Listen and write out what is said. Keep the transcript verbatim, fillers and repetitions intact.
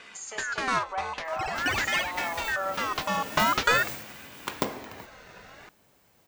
Assistant Director of Seattle Urban